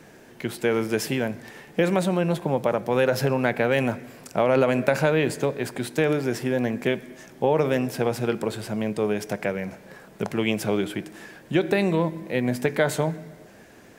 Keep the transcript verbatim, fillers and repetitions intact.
que ustedes decidan. Es más o menos como para poder hacer una cadena. Ahora, la ventaja de esto es que ustedes deciden en qué orden se va a hacer el procesamiento de esta cadena de plugins Audio Suite. Yo tengo, en este caso,